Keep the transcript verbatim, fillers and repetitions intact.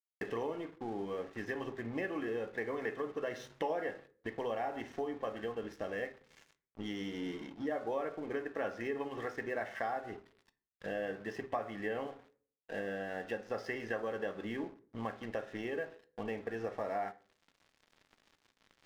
eletrônico, fizemos o primeiro pregão eletrônico da história de Colorado e foi o pavilhão da Vista Alegre. E, e agora, com grande prazer, vamos receber a chave é, desse pavilhão é, dia dezesseis agora de abril, numa quinta-feira, onde a empresa fará